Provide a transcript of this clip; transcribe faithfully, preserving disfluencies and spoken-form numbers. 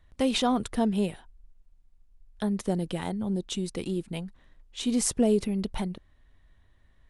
They shan't come here." And then again, on the Tuesday evening, she displayed her independence.